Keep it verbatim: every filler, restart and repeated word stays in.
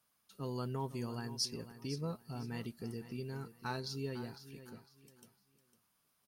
La no-violència activa a Amèrica Llatina, Àsia i Àfrica.